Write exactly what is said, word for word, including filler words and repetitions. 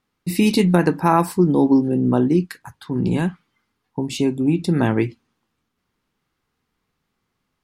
Defeated by the powerful nobleman Malik Attunya, whom she agreed to marry.